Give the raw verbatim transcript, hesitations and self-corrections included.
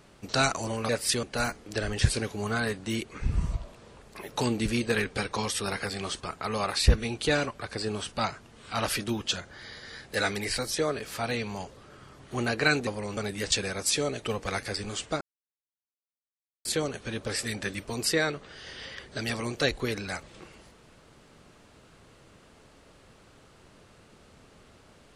o non la azione dell'amministrazione comunale di condividere il percorso della Casino Spa. Allora, sia ben chiaro, la Casino Spa ha la fiducia dell'amministrazione, faremo una grande volontà di accelerazione solo per la Casino Spa, per il presidente Di Ponziano. La mia volontà è quella